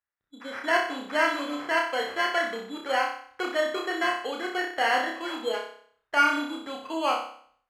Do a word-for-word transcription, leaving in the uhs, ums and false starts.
जिसलै तीजा मेरे शा फर्शा पर डिग्गी पेआ ते गलती कन्नै ओह्दे पर पैर रखोई गेआ तां मिगी दुख होआ।